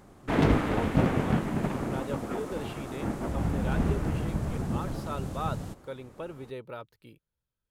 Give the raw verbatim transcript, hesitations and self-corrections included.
राजा प्रियदर्शी ने अपने राज्याभिषेक के आठ साल बाद कलिंग पर विजय प्राप्त की।